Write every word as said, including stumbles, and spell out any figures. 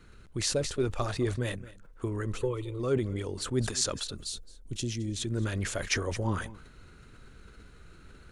We slept with a party of men who were employed in loading mules with this substance, which is used in the manufacture of wine.